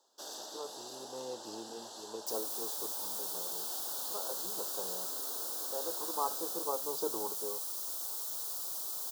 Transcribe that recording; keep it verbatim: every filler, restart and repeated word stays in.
मतलब धीमे, धीमे, धीमे चल के उसको ढूँढने जा रहे हो। बड़ा अजीब लगता है यार। पहले खुद मारते हो फिर बाद में उसे ढूँढते हो।